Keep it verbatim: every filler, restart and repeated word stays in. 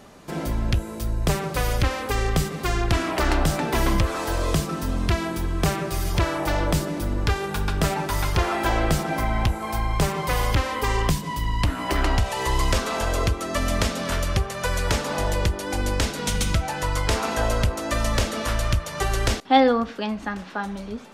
Hello friends and families,